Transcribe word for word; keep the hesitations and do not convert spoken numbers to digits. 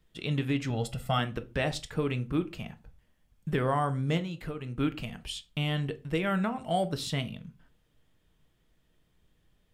individuals to find the best coding bootcamp. There are many coding bootcamps, and they are not all the same.